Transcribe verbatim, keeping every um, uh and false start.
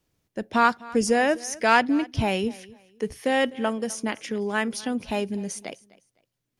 The park preserves Gardiner Cave, the third longest natural limestone cave in the state.